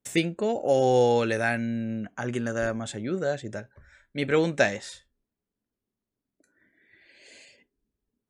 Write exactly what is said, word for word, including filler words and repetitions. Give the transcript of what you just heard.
cinco o le dan... alguien le da más ayudas y tal. Mi pregunta es...